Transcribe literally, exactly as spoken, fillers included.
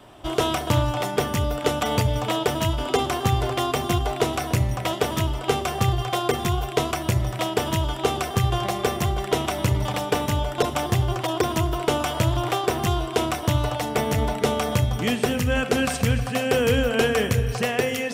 Yüzüme püskürttü